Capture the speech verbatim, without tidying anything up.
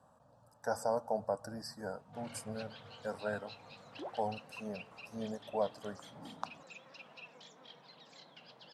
Casada con Patricia Buchner Herrero, con quien tiene cuatro hijos.